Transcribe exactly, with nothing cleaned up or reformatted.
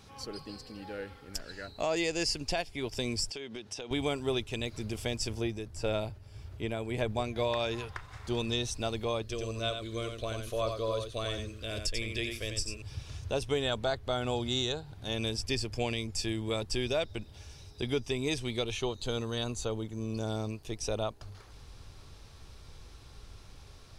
sort of things can you do in that regard? Oh yeah, there's some tactical things too, but uh, we weren't really connected defensively. That uh, you know, we had one guy doing this, another guy doing, doing that. that. We, we weren't playing five guys playing uh, team defence, and that's been our backbone all year, and it's disappointing to uh, do that. But the good thing is we got a short turnaround, so we can um, fix that up.